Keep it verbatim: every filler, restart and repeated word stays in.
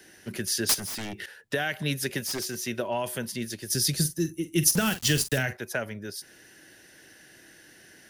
consistency. Dak needs the consistency. The offense needs the consistency because it's not just Dak that's having this